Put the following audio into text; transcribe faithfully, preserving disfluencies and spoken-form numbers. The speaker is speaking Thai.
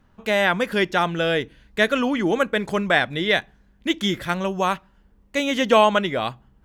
แกไม่เคยจำเลยแกก็รู้อยู่ว่ามันเป็นคนแบบนี้อ่ะนี่กี่ครั้งแล้ววะแกยังจะยอมมันอีกเหรอ